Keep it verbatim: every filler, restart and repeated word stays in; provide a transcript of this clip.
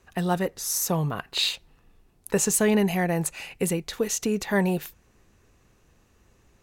I love it so much. The Sicilian Inheritance is a twisty, turny,